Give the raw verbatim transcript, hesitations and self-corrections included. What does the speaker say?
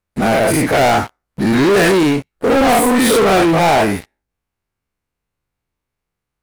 Na katika Biblia hii kuna mafundisho mbalimbali